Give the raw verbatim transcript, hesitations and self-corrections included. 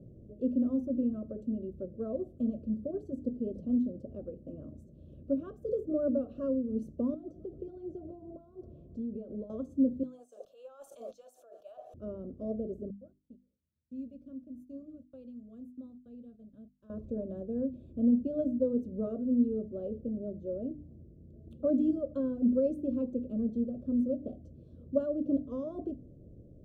It can also be an opportunity for growth, and it can force us to pay attention to everything else. Perhaps it is more about how we respond to the feelings of overwhelmed. Do you get lost in the feelings of chaos and just forget um, all that is important to you? Do you become consumed with fighting one small fight of an, after another and then feel as though it's robbing you of life and real joy? Or do you uh, embrace the hectic energy that comes with it? While we can all be